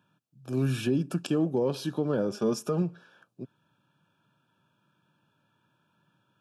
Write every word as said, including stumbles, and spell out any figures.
do jeito que eu gosto de comer elas. Elas estão